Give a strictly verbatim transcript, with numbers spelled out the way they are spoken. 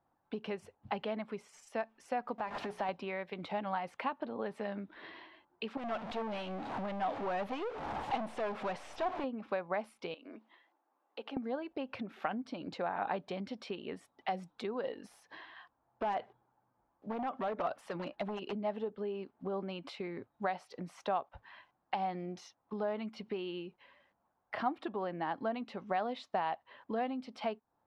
Because again, if we cir- circle back to this idea of internalized capitalism, if we're not doing, we're not worthy. And so if we're stopping, if we're resting, it can really be confronting to our identity as, as doers. But we're not robots, and we, and we inevitably will need to rest and stop, and learning to be comfortable in that, learning to relish that, learning to take